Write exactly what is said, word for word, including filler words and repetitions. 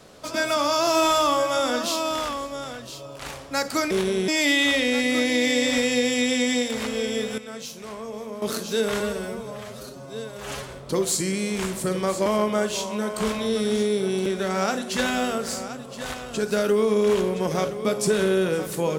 نكوني شنو خدم توصيف مقامش نکنید هر کس که در او محبت فاطمه